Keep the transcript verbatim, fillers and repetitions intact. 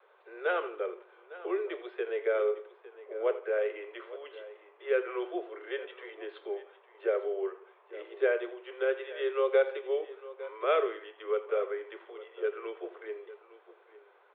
namdal hulde bu Sénégal wadda e ndefuuji ɗi aduna fof renditu UNESCO jaabowol e hitaande ujunnaji ɗiɗi e nogas e goo maaroyɗi ɗi waddama e ndefuuji ɗi aduna fof rendi